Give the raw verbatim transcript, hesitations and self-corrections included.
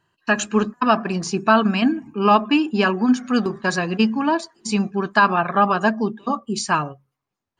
S'exportava principalment l'opi i alguns productes agrícoles i s'importava roba de cotó i sal.